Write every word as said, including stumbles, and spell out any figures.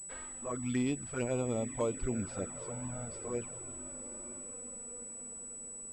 lag lyd, for her er det et par tromsett som står.